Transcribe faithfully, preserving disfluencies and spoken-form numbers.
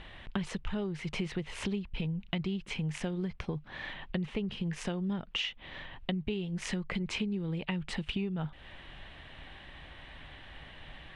I suppose it is with sleeping and eating so little, and thinking so much, and being so continually out of humour.